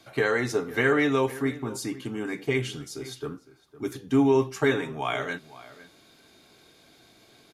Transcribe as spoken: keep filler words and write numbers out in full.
carries a very low-frequency communication system with dual trailing wire and